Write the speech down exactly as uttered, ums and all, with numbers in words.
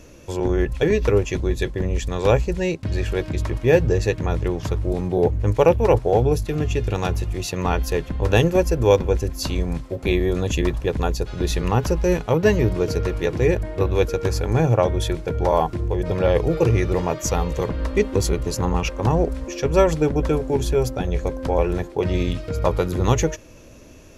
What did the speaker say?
А вітер очікується північно-західний зі швидкістю п'ять-десять метрів в секунду. Температура по області вночі тринадцять-вісімнадцять, вдень двадцять два - двадцять сім, у Києві вночі від п'ятнадцяти до сімнадцяти, а вдень від двадцяти п'яти до двадцяти семи градусів тепла, повідомляє Укргідрометцентр. Підписуйтесь на наш канал, щоб завжди бути в курсі останніх актуальних подій. Ставте дзвіночок,